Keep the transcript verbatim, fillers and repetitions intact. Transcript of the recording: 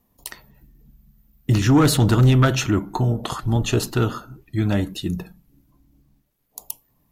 Il joua son dernier match le contre Manchester United.